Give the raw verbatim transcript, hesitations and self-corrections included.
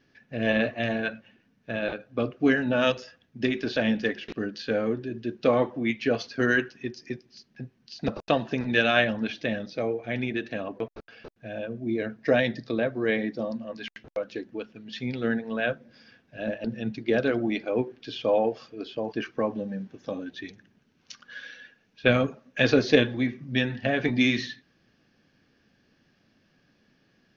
Uh, uh, uh, but we're not data science experts, so the, the talk we just heard, it's, it's, it's not something that I understand, so I needed help. Uh, we are trying to collaborate on, on this project with the Machine Learning Lab, uh, and, and together we hope to solve, uh, solve this problem in pathology. So, as I said, we've been having these